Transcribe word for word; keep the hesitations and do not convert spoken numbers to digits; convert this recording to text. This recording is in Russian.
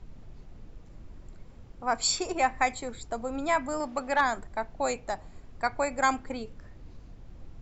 Вообще я хочу, чтобы у меня был бэкграунд какой-то, какой грамм крик.